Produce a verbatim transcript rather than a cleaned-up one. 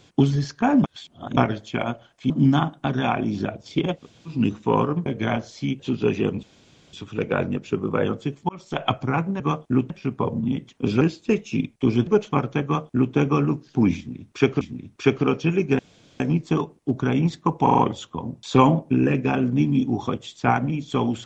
uzyskania wsparcia na realizację różnych form integracji cudzoziemców legalnie przebywających w Polsce, a pragnę go lub przypomnieć, że wszyscy ci, którzy czwartego lutego lub później przekroczyli, przekroczyli granicę ukraińsko-polską, są legalnymi uchodźcami, są